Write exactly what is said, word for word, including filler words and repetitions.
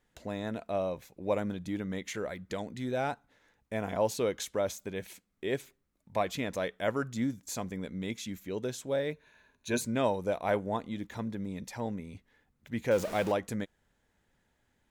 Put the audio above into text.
plan of what I'm going to do to make sure I don't do that. And I also expressed that if, if by chance I ever do something that makes you feel this way, just know that I want you to come to me and tell me, because I'd like to make